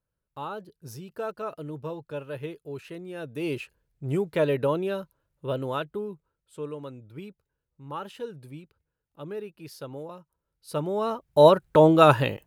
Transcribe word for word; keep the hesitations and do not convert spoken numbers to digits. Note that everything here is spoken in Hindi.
आज ज़ीका का अनुभव कर रहे ओशनिया देश न्यू कैलेडोनिया, वनुआटू, सोलोमन द्वीप, मार्शल द्वीप, अमेरिकी समोआ, समोआ और टोंगा हैं।